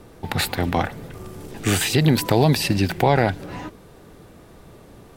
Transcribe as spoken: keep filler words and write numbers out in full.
Пустой бар. За соседним столом сидит пара